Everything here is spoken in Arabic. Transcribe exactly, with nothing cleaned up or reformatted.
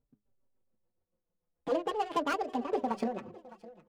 الانتر يا اخي تعادل كان تعادل في برشلونه.